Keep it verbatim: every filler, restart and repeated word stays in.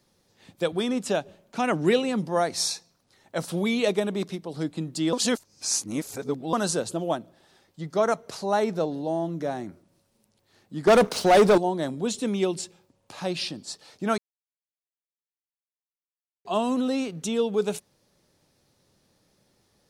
that we need to kind of really embrace if we are going to be people who can deal with sniff. The one is this. Number one, you've got to play the long game. You've got to play the long game. Wisdom yields patience. You know, only deal with the